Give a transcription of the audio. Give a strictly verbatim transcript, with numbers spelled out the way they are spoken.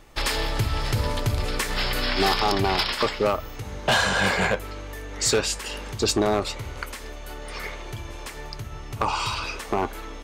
Nah, hang nah, fuck that. It's just, just nerves. Oh, man.